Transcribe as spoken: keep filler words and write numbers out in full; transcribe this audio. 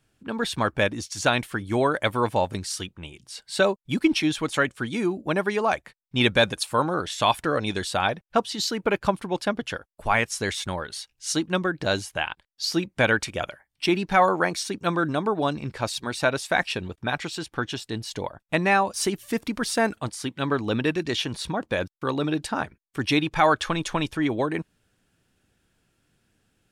Number Smart Bed is designed for your ever-evolving sleep needs, so you can choose what's right for you whenever you like. Need a bed that's firmer or softer on either side? Helps you sleep at a comfortable temperature. Quiets their snores. Sleep Number does that. Sleep better together. J D Power ranks Sleep Number number one in customer satisfaction with mattresses purchased in-store. And now, save fifty percent on Sleep Number limited edition smart beds for a limited time. For J D Power twenty twenty-three award